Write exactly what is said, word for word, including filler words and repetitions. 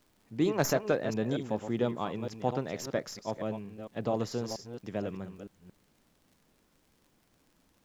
Being accepted and the need for freedom are important aspects of an adolescent's development.